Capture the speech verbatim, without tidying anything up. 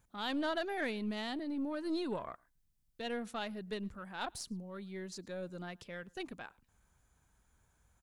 I'm not a marrying man any more than you are. Better if I had been perhaps more years ago than I care to think about.